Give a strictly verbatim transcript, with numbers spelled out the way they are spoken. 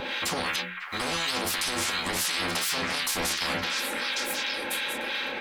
Report. No notification received from access point.